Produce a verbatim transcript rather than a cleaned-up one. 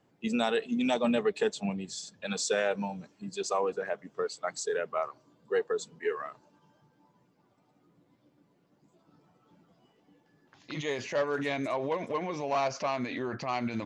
he's not a, you're not gonna never catch him when he's in a sad moment. He's just always a happy person. I can say that about him. Great person to be around. E J, it's Trevor again. Uh, when when was the last time that you were timed in the